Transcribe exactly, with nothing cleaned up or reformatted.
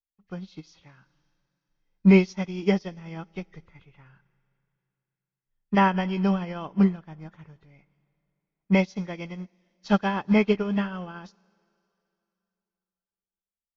두 번 씻으라. 네 살이 여전하여 깨끗하리라. 나만이 노하여 물러가며 가로되 내 생각에는 저가 내게로 나아와